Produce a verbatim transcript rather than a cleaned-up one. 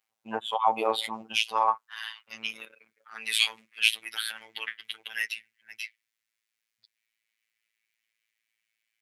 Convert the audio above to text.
أنا صحابي أصلًا قشطة، يعني عندي صحاب قشطة بيدخنوا برضه بناتي عادي.